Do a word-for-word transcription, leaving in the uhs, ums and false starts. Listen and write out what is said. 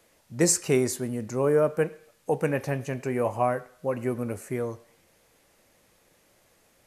This case, when you draw your open, open attention to your heart, what you're going to feel